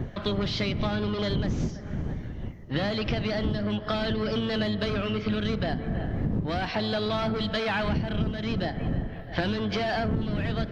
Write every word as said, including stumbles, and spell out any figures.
الشيطان من المس، ذلك بأنهم قالوا إنما البيع مثل الربا، وأحل الله البيع وحرم الربا، فمن جاءه موعظة